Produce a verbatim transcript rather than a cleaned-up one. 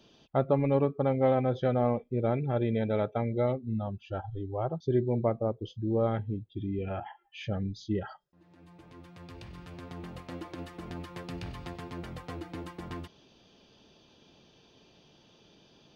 Atau menurut penanggalan nasional Iran, hari ini adalah tanggal enam Syahriwar seribu empat ratus dua Hijriah Syamsiah.